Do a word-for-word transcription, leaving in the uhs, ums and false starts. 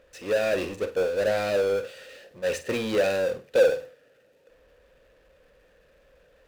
dieciséis de posgrado, maestría, todo.